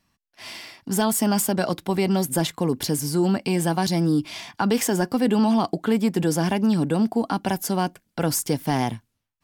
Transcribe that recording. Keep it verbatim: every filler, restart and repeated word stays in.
Vzal si na sebe odpovědnost za školu přes Zoom i za vaření, abych se za covidu mohla uklidit do zahradního domku a pracovat prostě fér.